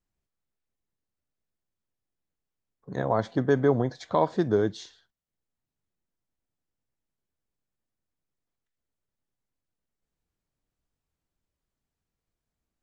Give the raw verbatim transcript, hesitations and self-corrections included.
É, eu acho que bebeu muito de Call of Duty.